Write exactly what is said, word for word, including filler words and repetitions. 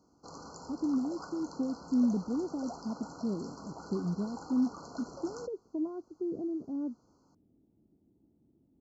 Up in nineteen fourteen, the Boulevard cafeteria at State and Jackson explained its philosophy in an ad